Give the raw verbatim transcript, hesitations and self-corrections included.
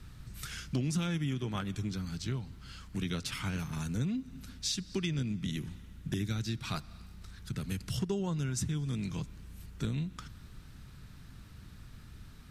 농사의 비유도 많이 등장하죠. 우리가 잘 아는 씨 뿌리는 비유, 네 가지 밭, 그 다음에 포도원을 세우는 것 등